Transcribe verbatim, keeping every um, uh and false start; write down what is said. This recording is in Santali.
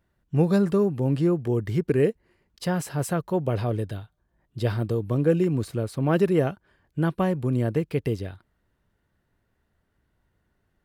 ᱢᱩᱜᱷᱚᱞ ᱫᱚ ᱵᱚᱝᱜᱤᱭᱚ ᱵᱚᱼᱰᱷᱤᱯ ᱨᱮ ᱪᱟᱥ ᱦᱟᱥᱟ ᱠᱚ ᱵᱟᱲᱦᱟᱣ ᱞᱮᱫᱟ, ᱡᱟᱦᱟᱸ ᱫᱚ ᱵᱟᱝᱟᱞᱤ ᱢᱩᱥᱞᱟᱹ ᱥᱚᱢᱟᱡᱽ ᱨᱮᱭᱟᱜ ᱱᱟᱯᱟᱭ ᱵᱩᱱᱭᱟᱹᱫ ᱮ ᱠᱮᱴᱮᱡᱟ ᱾